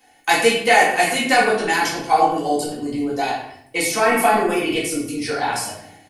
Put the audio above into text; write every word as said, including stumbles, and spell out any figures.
I think that I think that what the Magic will probably ultimately do with that is try and find a way to get some future asset.